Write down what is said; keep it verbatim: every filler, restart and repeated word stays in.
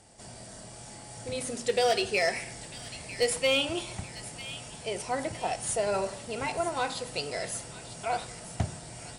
We need some stability here. This thing is hard to cut, so you might want to wash your fingers. Ugh.